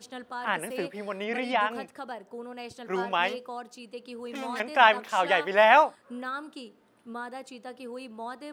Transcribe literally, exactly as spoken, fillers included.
National park से दुखद खबर कूनो नेशनल पार्क में एक और चीते की हुई मौत। नाम की मादा चीता की हुई मौत।